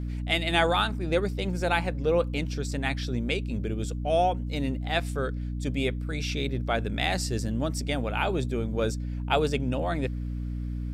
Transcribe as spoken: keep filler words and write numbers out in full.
And, and ironically, there were things that I had little interest in actually making, but it was all in an effort to be appreciated by the masses. And once again, what I was doing was I was ignoring the